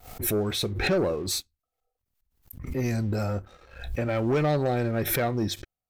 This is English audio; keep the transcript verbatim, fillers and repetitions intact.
for some pillows. And uh, and I went online and I found these